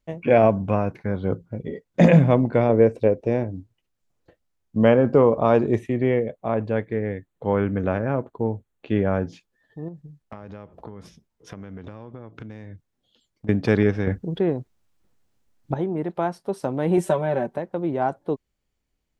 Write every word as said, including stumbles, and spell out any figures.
क्या आप बात कर रहे हो भाई? हम कहाँ व्यस्त रहते हैं। मैंने तो आज इसीलिए आज जाके कॉल मिलाया आपको कि आज हम्म, आज आपको स- समय मिला होगा अपने दिनचर्या से। अरे भाई, मेरे पास तो समय ही समय रहता है, कभी याद तो